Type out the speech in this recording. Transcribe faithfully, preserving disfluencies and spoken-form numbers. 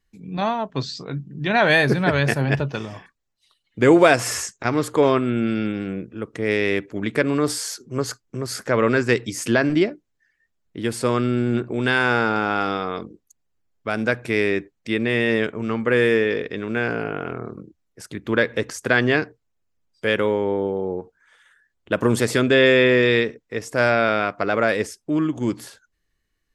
No, pues de una vez, de una vez, avéntatelo. De uvas, vamos con lo que publican unos, unos, unos cabrones de Islandia. Ellos son una banda que tiene un nombre en una escritura extraña, pero la pronunciación de esta palabra es Ulgut.